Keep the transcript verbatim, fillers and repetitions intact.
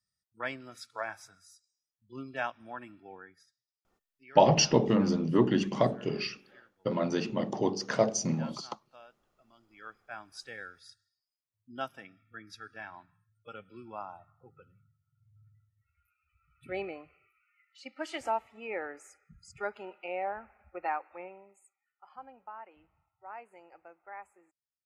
rainless grasses bloomed out morning glories. Bartstoppeln sind wirklich praktisch, wenn man sich mal kurz kratzen muss. Nothing brings her down but a blue eye opening. Dreaming, she pushes off years, stroking air without wings, a humming body rising above grasses.